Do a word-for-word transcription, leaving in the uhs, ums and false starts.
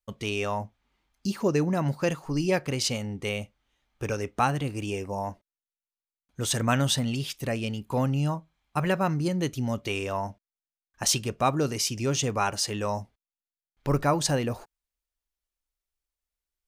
Timoteo, hijo de una mujer judía creyente, pero de padre griego. Los hermanos en Listra y en Iconio hablaban bien de Timoteo, así que Pablo decidió llevárselo. Por causa de los